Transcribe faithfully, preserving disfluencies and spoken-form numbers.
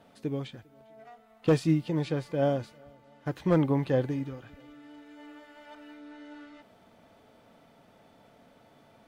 باشد. کسی که نشسته است حتما گم کرده ای دارد.